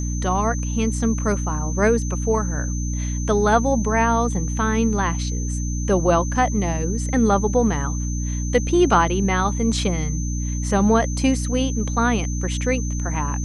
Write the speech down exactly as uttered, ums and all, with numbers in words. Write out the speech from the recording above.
dark, handsome profile rose before her. The level brows and fine lashes, the well-cut nose and lovable mouth, the Peabody mouth and chin, somewhat too sweet and pliant for strength perhaps,